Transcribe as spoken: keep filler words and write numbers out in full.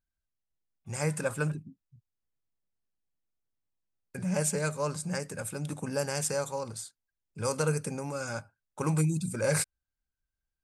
نهايه الافلام دي، نهايه سيئه خالص. نهايه الافلام دي كلها نهايه سيئه خالص، اللي هو درجه ان هم كلهم بيموتوا في الاخر.